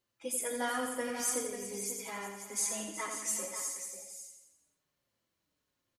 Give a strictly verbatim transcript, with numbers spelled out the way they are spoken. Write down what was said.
This allows those cylinders to have the same axis.